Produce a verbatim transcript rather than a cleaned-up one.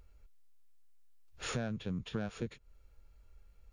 Phantom traffic.